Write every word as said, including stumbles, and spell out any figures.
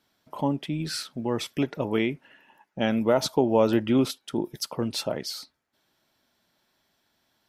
Counties were split away, and Wasco was reduced to its current size.